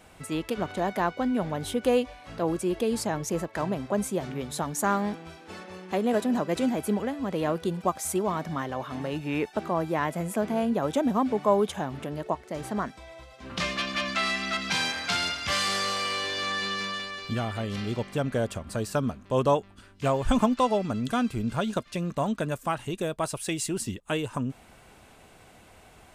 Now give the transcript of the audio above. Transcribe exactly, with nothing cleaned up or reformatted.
指擊落咗一架軍用運輸機，導致機上四十九名軍事人員喪生。喺呢個鐘頭嘅專題節目呢，我哋有建國史話同埋流行美語。不過也請收聽由張明安報告詳盡嘅國際新聞。以下係美國之音嘅詳細新聞報道。由香港多個民間團體以及政黨近日發起嘅八十四小時毅行